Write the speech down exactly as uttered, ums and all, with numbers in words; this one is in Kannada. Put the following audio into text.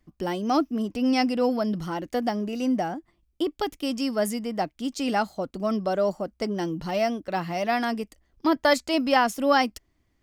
ಪ್ಲೈಮೌತ್ ಮೀಟಿಂಗ್‌ನ್ಯಾಗಿರೋ ಒಂದ್ ಭಾರತದ್ ಅಂಗ್ಡಿಲಿಂದ ಇಪ್ಪತ್ತು ಕೆಜಿ ವಜ್ಝಿದಿದ್ ಅಕ್ಕಿಚೀಲಾ ಹೊತಗೊಂಡ್ ಬರೋ ಹೊತ್ತಿಗ್ ನಂಗ್ ಭಯಂಕ್ರ ಹೈರಾಣಾಗಿತ್ತ್ ಮತ್ ಅಷ್ಟೇ ಬ್ಯಾಸ್ರೂ ಆಯ್ತ್.